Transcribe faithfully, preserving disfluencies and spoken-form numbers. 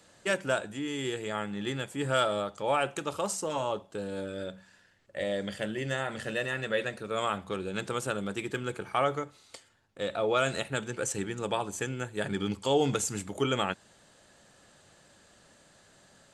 ديت لا، دي يعني لينا فيها قواعد كده خاصة، ت- آه، مخلينا مخلينا يعني بعيدا كده تماما عن كل ده. ان انت مثلا لما تيجي تملك الحركة، آه، اولا احنا بنبقى سايبين لبعض سنة، يعني بنقاوم بس مش بكل معنى.